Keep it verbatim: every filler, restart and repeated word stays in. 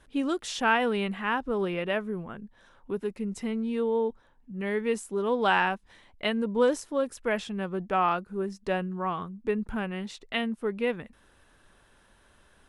He looked shyly and happily at everyone, with a continual, nervous little laugh and the blissful expression of a dog who has done wrong, been punished, and forgiven.